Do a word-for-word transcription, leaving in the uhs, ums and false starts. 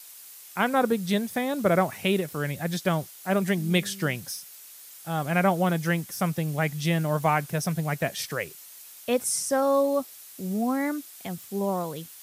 I'm not a big gin fan, but I don't hate it for any. I just don't. I don't drink mixed drinks, um, and I don't want to drink something like gin or vodka, something like that straight. It's so warm and florally.